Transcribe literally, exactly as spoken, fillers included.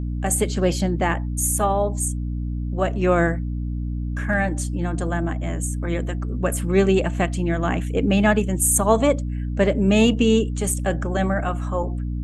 a situation that solves what your current, you know, dilemma is, or your, the, what's really affecting your life. It may not even solve it, but it may be just a glimmer of hope